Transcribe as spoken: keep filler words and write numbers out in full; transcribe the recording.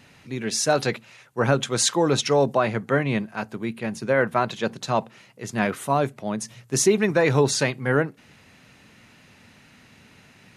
Leaders Celtic were held to a scoreless draw by Hibernian at the weekend, so their advantage at the top is now five points. This evening they host St Mirren.